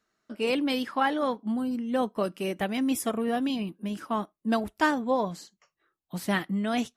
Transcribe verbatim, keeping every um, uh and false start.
Que él me dijo algo muy loco que también me hizo ruido a mí. Me dijo, me gustás vos. O sea, no es